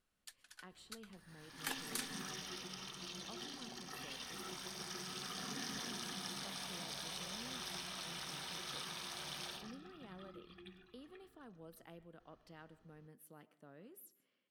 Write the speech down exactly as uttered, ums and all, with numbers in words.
actually have made me often like I said, and in reality, even if I was able to opt out of moments like those,